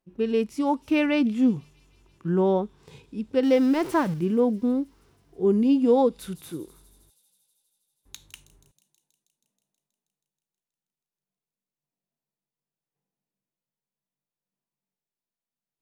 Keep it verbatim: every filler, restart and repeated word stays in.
ìpele tí ó kéré jù lọ. Ìpele mẹ́tàdínlógún òní yóò tutù.